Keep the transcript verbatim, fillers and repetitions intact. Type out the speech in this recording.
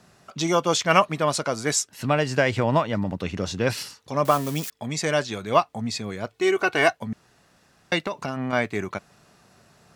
事業投資家の三戸正和です。スマレジ代表の山本博です。この番組お店ラジオでは、お店をやっている方やお店と考えている方